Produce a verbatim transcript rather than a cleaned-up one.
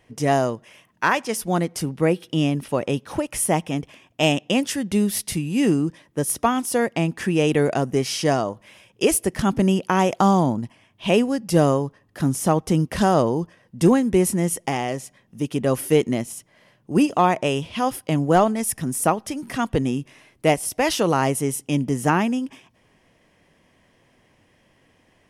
Doe. I just wanted to break in for a quick second and introduce to you the sponsor and creator of this show. It's the company I own, Haywood Doe Consulting Co., doing business as Vicky Doe Fitness. We are a health and wellness consulting company that specializes in designing